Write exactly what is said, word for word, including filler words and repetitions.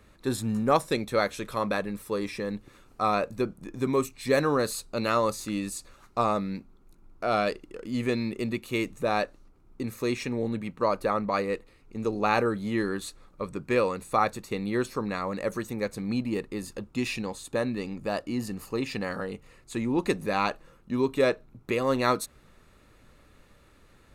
does nothing to actually combat inflation. Uh, the the most generous analyses um, uh, even indicate that inflation will only be brought down by it in the latter years of the bill, in five to ten years from now, and everything that's immediate is additional spending that is inflationary. So you look at that, you look at bailing out